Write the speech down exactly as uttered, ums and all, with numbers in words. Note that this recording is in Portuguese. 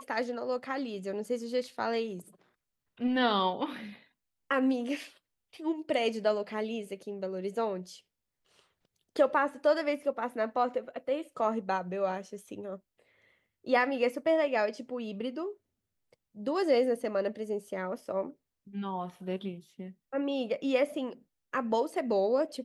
estágio no Localiza. Eu não sei se eu já te falei isso. Não. Amiga, tem um prédio da Localiza aqui em Belo Horizonte que eu passo, toda vez que eu passo na porta, até escorre baba, eu acho, assim, ó. E, amiga, é super legal. É tipo híbrido, duas vezes na semana presencial só. Nossa, delícia. Amiga, e assim, a bolsa é boa, tipo,